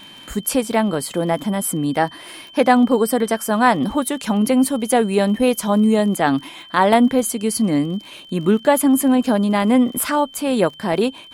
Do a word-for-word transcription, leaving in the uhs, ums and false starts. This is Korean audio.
부채질한 것으로 나타났습니다. 해당 보고서를 작성한 호주 경쟁소비자위원회 전 위원장 알란 펠스 교수는 이 물가 상승을 견인하는 사업체의 역할이